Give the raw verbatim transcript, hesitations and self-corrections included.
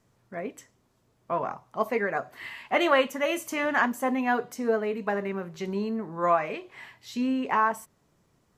right? Oh, well, I'll figure it out. Anyway, today's tune I'm sending out to a lady by the name of Janine Roy. She asked